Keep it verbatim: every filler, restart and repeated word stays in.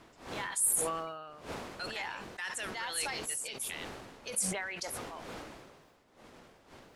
Yes. Whoa. Okay. Yeah. That's a That's really good distinction. It's, it's very difficult.